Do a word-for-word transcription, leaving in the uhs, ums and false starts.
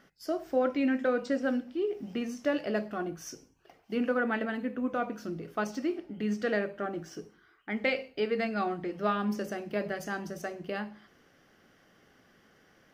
So fourth యూనిట్లో వచ్చేసరికి digital electronics. దీంట్లో కూడా మళ్ళీ మనకి టూ టాపిక్స్ ఉంటాయి. ఫస్ట్ది డిజిటల్ ఎలక్ట్రానిక్స్ అంటే ఏ విధంగా ఉంటాయి, ద్వాంశ సంఖ్య, దశాంశ సంఖ్య,